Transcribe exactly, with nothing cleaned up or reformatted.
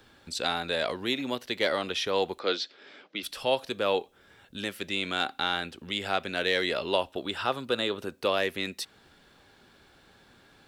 And uh, I really wanted to get her on the show because we've talked about lymphedema and rehab in that area a lot, but we haven't been able to dive into